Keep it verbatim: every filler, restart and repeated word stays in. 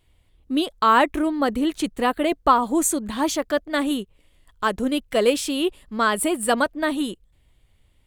मी art रूममधील चित्राकडे पाहूसुद्धा शकत नाही. आधुनिक कलेशी माझे जमत नाही.